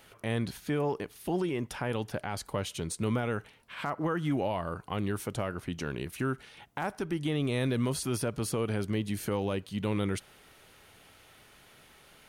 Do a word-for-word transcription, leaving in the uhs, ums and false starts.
and feel fully entitled to ask questions, no matter how, where you are on your photography journey. If you're at the beginning end and most of this episode has made you feel like you don't understand